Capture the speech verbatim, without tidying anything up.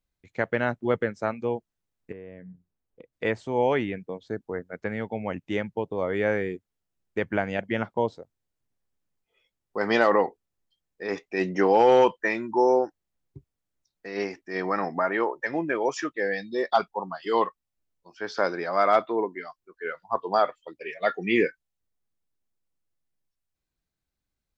Es que apenas estuve pensando eh, eso hoy, entonces pues no he tenido como el tiempo todavía de, de planear bien las cosas. Pues mira, bro, este, yo tengo, este, bueno, varios, tengo un negocio que vende al por mayor, entonces saldría barato lo que, va- lo que vamos a tomar, faltaría la comida.